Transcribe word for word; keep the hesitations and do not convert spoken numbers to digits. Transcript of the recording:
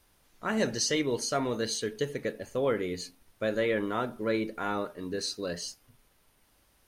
I have disabled some of the certificate authorities, but they are not grayed out in this list.